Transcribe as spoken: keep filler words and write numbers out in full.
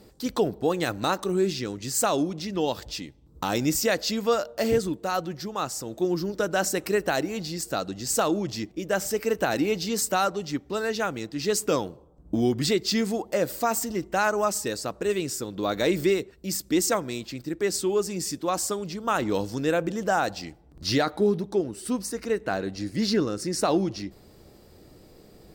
que compõe a macro-região de saúde norte. A iniciativa é resultado de uma ação conjunta da Secretaria de Estado de Saúde e da Secretaria de Estado de Planejamento e Gestão. O objetivo é facilitar o acesso à prevenção do H I V, especialmente entre pessoas em situação de maior vulnerabilidade. De acordo com o subsecretário de Vigilância em Saúde,